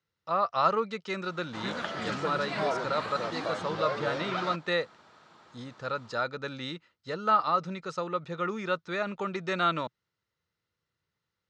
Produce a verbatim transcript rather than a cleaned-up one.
ಆ ಆರೋಗ್ಯ ಕೇಂದ್ರದಲ್ಲಿ ಎಂ.ಆರ್.ಐ.ಗೋಸ್ಕರ ಪ್ರತ್ಯೇಕ ಸೌಲಭ್ಯನೇ ಇಲ್ವಂತೆ. ಈ ಥರದ್ ಜಾಗದಲ್ಲಿ ಎಲ್ಲಾ ಆಧುನಿಕ ಸೌಲಭ್ಯಗಳೂ ಇರತ್ವೆ ಅನ್ಕೊಂಡಿದ್ದೆ ನಾನು.